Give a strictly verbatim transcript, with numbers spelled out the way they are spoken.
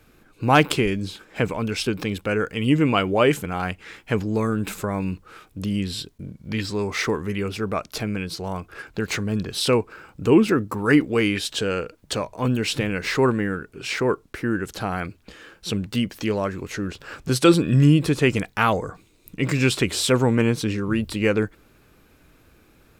my kids have understood things better, and even my wife and I have learned from these these little short videos. They're about ten minutes long. They're tremendous. So those are great ways to to understand in a short, short period of time some deep theological truths. This doesn't need to take an hour. It could just take several minutes as you read together.